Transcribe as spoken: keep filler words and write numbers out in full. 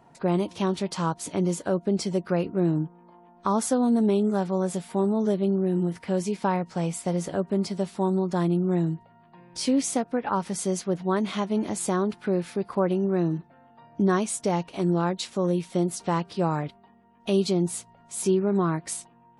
granite countertops and is open to the great room. Also on the main level is a formal living room with cozy fireplace that is open to the formal dining room. Two separate offices with one having a soundproof recording room. Nice deck and large fully fenced backyard. Agents, C remarks.